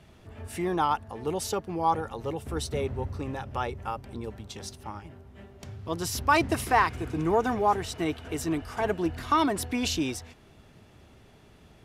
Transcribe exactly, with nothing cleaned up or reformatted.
Fear not, a little soap and water, a little first aid will clean that bite up and you'll be just fine. Well, despite the fact that the northern water snake is an incredibly common species,